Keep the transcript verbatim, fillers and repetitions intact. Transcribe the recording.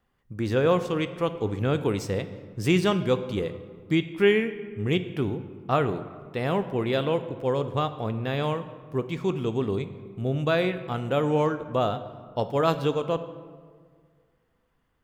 বিজয়ৰ চৰিত্ৰত অভিনয় কৰিছে যিজন ব্যক্তিয়ে পিতৃৰ মৃত্যু আৰু তেওঁৰ পৰিয়ালৰ ওপৰত হোৱা অন্যায়ৰ প্ৰতিশোধ ল'বলৈ মুম্বাইৰ আণ্ডাৰৱৰ্ল্ড বা অপৰাধ জগতত